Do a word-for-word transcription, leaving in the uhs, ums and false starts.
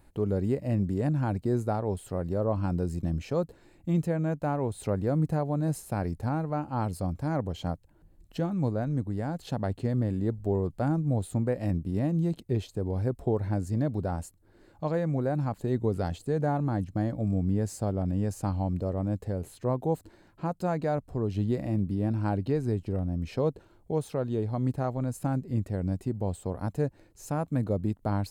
دلاری ان بی ان هرگز در استرالیا راه اندازی نمی‌شد، اینترنت در استرالیا می‌توانست سریع‌تر و ارزان‌تر باشد. جان مولن میگوید شبکه ملی برودبند موسوم به ان بی ان یک اشتباه پرهزینه بوده است. آقای مولن هفته گذشته در مجمع عمومی سالانه سهامداران تلسترا گفت حتی اگر پروژه ان بی ان هرگز اجرا نمی‌شد، استرالیایی‌ها می‌توانستند اینترنتی با سرعت صد مگابیت بر